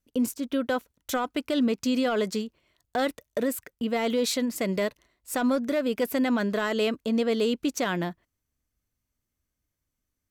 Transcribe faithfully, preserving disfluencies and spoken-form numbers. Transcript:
institute of tropical meteorology, earth risk evaluation centre, സമുദ്ര വികസന മന്ത്രാലയം എന്നിവ ലയിപ്പിച്ചാണ്